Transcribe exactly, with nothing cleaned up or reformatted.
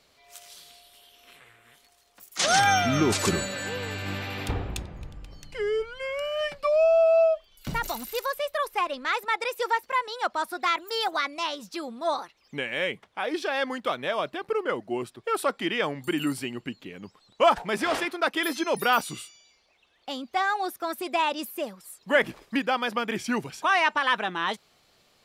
Lucro. Que lindo! Tá bom, se vocês trouxerem mais madressilvas pra mim, eu posso dar mil anéis de humor. Nem, aí já é muito anel até pro meu gosto. Eu só queria um brilhozinho pequeno. Ah, mas eu aceito um daqueles dinobraços. Então os considere seus. Greg, me dá mais madressilvas. Qual é a palavra mágica?